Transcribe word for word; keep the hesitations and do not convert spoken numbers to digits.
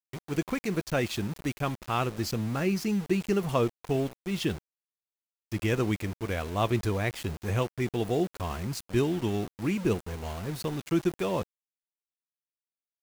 with a quick invitation to become part of this amazing beacon of hope called Vision. Together we can put our love into action to help people of all kinds build or rebuild their lives on the truth of God.